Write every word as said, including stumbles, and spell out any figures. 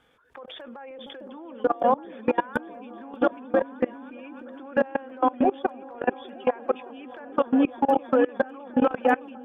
Potrzeba jeszcze dużo zmian i dużo inwestycji, które no, muszą polepszyć jakość i pracowników zarówno jak i